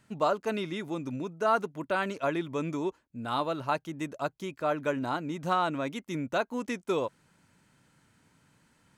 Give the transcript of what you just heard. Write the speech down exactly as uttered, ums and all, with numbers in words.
ಬಾಲ್ಕನಿಲಿ ಒಂದ್ ಮುದ್ದಾದ್ ಪುಟಾಣಿ ಅಳಿಲ್ ಬಂದು ನಾವಲ್ಲ್ ಹಾಕಿದ್ದಿದ್ ಅಕ್ಕಿ ಕಾಳ್ಗಳ್ನ ನಿಧಾನ್ವಾಗಿ ತಿಂತಾ ಕೂತಿತ್ತು.